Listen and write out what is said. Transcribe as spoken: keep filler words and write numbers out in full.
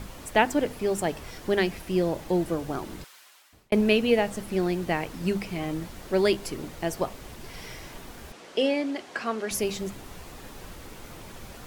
So that's what it feels like when I feel overwhelmed. And maybe that's a feeling that you can relate to as well. In conversations,